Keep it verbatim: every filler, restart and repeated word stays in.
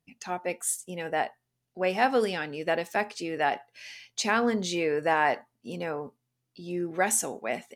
topics, you know, that weigh heavily on you, that affect you, that challenge you, that, you know, you wrestle with